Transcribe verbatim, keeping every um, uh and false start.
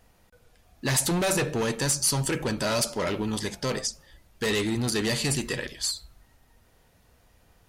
Las tumbas de poetas son frecuentadas por algunos lectores, peregrinos de viajes literarios.